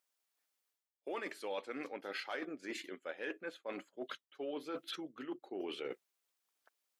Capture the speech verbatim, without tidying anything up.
Honigsorten unterscheiden sich im Verhältnis von Fructose zu Glucose.